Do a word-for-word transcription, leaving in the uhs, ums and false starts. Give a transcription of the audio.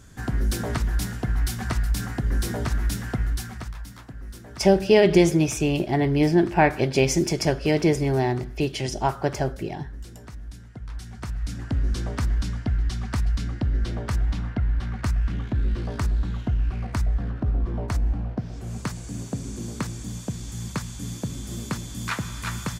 Tokyo DisneySea, an amusement park adjacent to Tokyo Disneyland, features Aquatopia.